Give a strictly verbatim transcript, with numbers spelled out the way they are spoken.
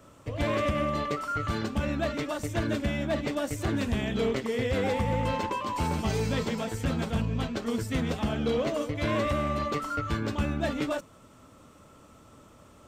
මල්වැහි වස්සන මේ වැහි වස්සන නෑ ලෝකේ මල්වැහි වස්සන රන්මන් රුසිරි ආලෝකේ මල්වැහි